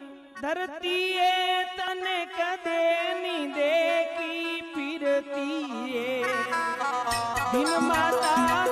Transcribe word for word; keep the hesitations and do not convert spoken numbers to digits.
धरतीए तने कदे नी देखी फिरती है दिन माता